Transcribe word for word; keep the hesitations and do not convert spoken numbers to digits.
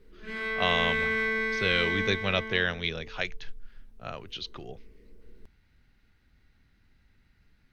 Um, so we like went up there and we like hiked, uh, which is cool.